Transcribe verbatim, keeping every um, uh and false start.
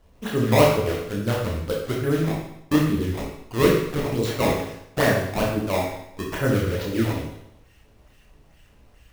It's remarkable for nothing but ignorance, ignorance, great personal strength, and, as we thought, determined resolution.